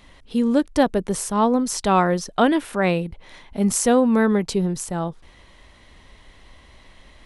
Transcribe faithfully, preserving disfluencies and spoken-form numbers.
He looked up at the solemn stars, unafraid, and so murmured to himself,